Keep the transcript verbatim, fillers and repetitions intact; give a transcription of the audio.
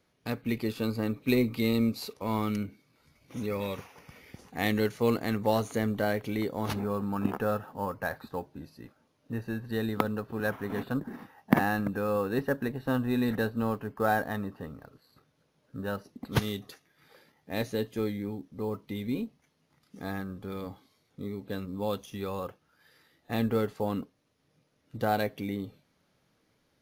applications and play games on your Android phone and watch them directly on your monitor or desktop P C. This is really wonderful application, and uh, this application really does not require anything else. Just need S H O U dot T V and uh, you can watch your Android phone directly